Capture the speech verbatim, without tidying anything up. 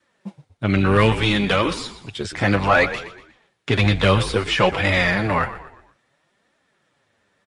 a Monrovian dose, which is kind of like getting a dose of Chopin or